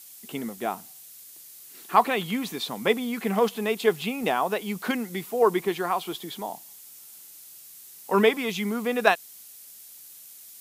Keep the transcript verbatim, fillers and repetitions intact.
the kingdom of God. How can I use this home? Maybe you can host an H F G now that you couldn't before because your house was too small. Or maybe as you move into that